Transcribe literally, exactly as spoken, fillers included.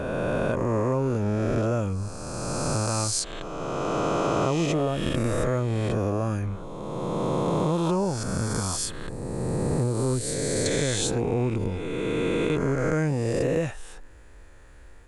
How would you like to be thrown into the lime? Not at all, I gasped. Your voice scarcely audible. It would burn to death.